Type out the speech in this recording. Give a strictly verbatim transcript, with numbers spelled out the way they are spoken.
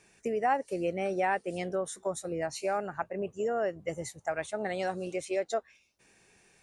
actividad que viene ya teniendo su consolidación, nos ha permitido desde su instauración en el año dos mil dieciocho